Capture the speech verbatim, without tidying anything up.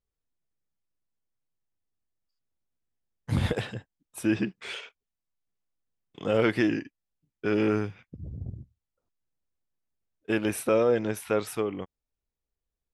Sí. Ah, ok. Eh, el estado de no estar solo.